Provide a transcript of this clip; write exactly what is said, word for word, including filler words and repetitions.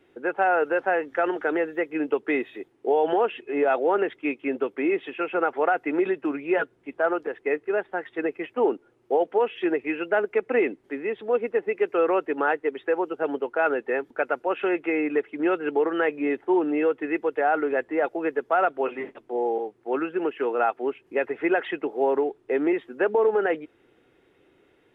δεν θα, δεν θα κάνουμε καμία τέτοια κινητοποίηση. Όμως οι αγώνες και οι κινητοποιήσεις όσον αφορά τη μη λειτουργία Τιτάνο-Νότιας Κέρκυρας θα συνεχιστούν, όπως συνεχίζονταν και πριν. Επειδή μου έχει τεθεί και το ερώτημα και πιστεύω ότι θα μου το κάνετε, κατά πόσο και οι λευκημιώτες μπορούν να εγγυηθούν ή οτιδήποτε άλλο, γιατί ακούγεται πάρα πολύ από πολλούς δημοσιογράφους για τη φύλαξη του χώρου, εμείς δεν μπορούμε να εγγυηθούμε